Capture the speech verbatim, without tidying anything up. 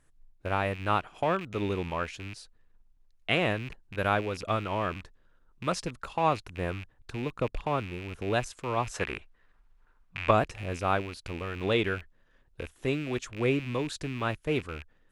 that I had not harmed the little Martians, and that I was unarmed, must have caused them to look upon me with less ferocity. But, as I was to learn later, the thing which weighed most in my favor